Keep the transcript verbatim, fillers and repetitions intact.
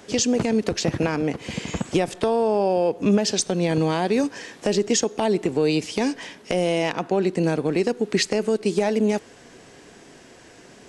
αρχίσουμε και να μην το ξεχνάμε. Γι' αυτό μέσα στον Ιανουάριο θα ζητήσω πάλι τη βοήθεια ε, από όλη την Αργολίδα, που πιστεύω ότι για άλλη μια